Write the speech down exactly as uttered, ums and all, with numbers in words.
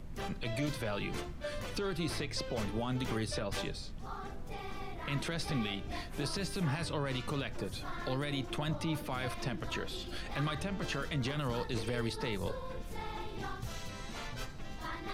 a good value, thirty-six point one degrees Celsius. Interestingly, the system has already collected already twenty-five temperatures, and my temperature in general is very stable.